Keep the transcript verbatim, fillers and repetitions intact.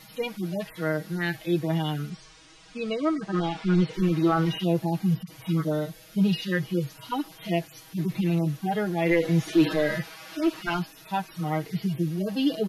Stanford lecturer Matt Abraham. You may remember Matt from his interview on the show back in September when he shared his top tips for becoming a better writer and speaker. His past TalkSmart is his levy of